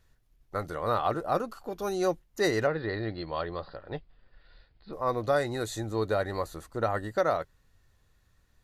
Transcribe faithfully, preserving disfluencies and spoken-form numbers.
なんていうのかな、歩、歩くことによって得られるエネルギーもありますからね。あの、第二の心臓であります、ふくらはぎから